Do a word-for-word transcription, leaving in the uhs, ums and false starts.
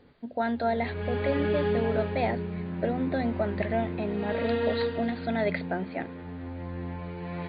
En cuanto a las potencias europeas, pronto encontraron en Marruecos una zona de expansión.